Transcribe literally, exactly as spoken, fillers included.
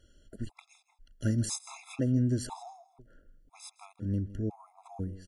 I'm smiling in this hole, an imploring voice.